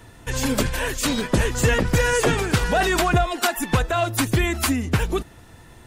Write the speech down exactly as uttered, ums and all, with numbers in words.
balibona mukati bata utifiti